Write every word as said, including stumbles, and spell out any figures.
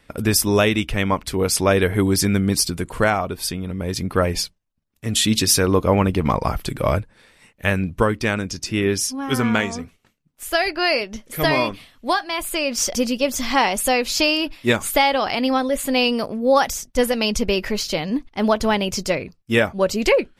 This lady came up to us later who was in the midst of the crowd of singing Amazing Grace. And she just said, look, I want to give my life to God. And broke down into tears. Wow. It was amazing. So good. Come so on. What message did you give to her? So if she yeah. said, or anyone listening, what does it mean to be a Christian and what do I need to do? Yeah. What do you do?